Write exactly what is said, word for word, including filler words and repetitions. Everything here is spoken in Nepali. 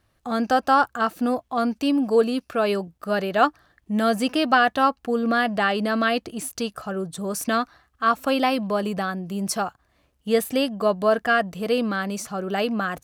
अन्ततः आफ्नो अन्तिम गोली प्रयोग गरेर नजिकैबाट पुलमा डाइनामाइट स्टिकहरू झोस्न आफैलाई बलिदान दिन्छ, यसले गब्बरका धेरै मानिसहरूलाई मार्छ।